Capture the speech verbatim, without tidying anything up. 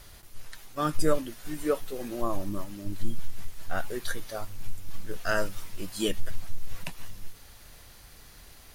Vainqueur de plusieurs tournois en Normandie, à Étretat, Le Havre et Dieppe.